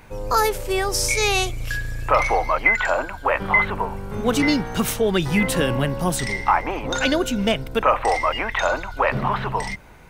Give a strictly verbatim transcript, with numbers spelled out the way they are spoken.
I feel sick. Perform a U-turn when possible. What do you mean, perform a U-turn when possible? I mean... I know what you meant, but... Perform a U-turn when possible.